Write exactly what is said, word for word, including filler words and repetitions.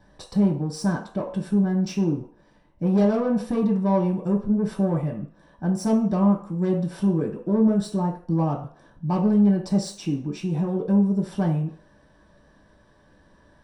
At a table sat Doctor Fu Manchu, a yellow and faded volume open before him, and some dark red fluid, almost like blood, bubbling in a test tube which he held over the flame.